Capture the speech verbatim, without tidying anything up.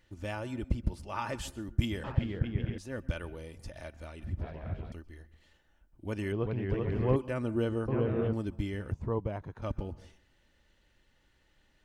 value to people's lives through beer. beer. beer. Is there a better way to add value to people's lives through beer? Whether you're looking to float down the river, river with a beer, or throw back a couple,